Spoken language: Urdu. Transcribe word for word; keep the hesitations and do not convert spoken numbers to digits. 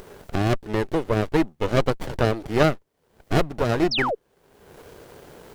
آپ نے تو واقعی بہت اچھا کام کیا. اب گاڑی